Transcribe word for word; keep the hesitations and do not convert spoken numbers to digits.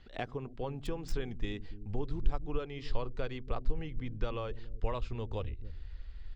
এখন পঞ্চম শ্রেণীতে বধূ ঠাকুরানী সরকারি প্রাথমিক বিদ্যালয় পড়াশুনো করে।